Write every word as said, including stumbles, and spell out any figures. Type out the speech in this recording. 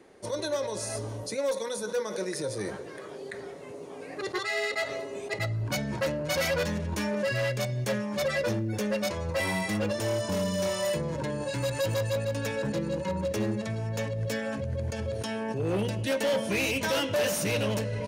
Continuamos, seguimos con este tema que dice así. Un tiempo fui campesino